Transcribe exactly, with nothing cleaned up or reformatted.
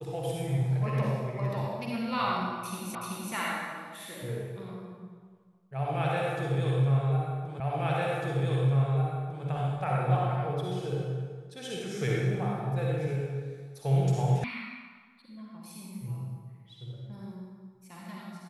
超均匀。我懂，我懂，那个浪停停下来是。对，嗯。然后马尔代夫就没有那么，然后马尔代夫就没有那么那么大大的浪，然后就是就是就水屋嘛，再就是从床上。真的好幸福。嗯，是的。嗯，想想